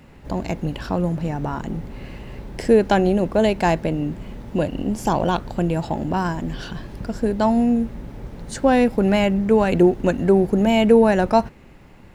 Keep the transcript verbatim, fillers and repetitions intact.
ต้องแอดมิทเข้าโรงพยาบาลคือตอนนี้หนูก็เลยกลายเป็นเหมือนเสาหลักคนเดียวของบ้านนะคะก็คือต้องช่วยคุณแม่ด้วยดูเหมือนดูคุณแม่ด้วยแล้วก็